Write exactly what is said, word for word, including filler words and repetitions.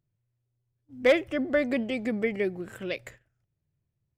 Big, big, big, big, big, click.